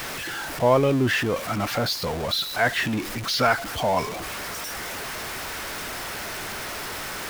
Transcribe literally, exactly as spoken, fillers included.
Paolo Lucio Anafesto was actually Exarch Paul.